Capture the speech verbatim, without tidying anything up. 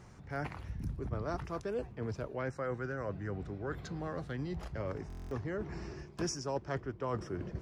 packed with my laptop in it, and with that Wi-Fi over there, I'll be able to work tomorrow if I need. Uh, if you're here, this is all packed with dog food.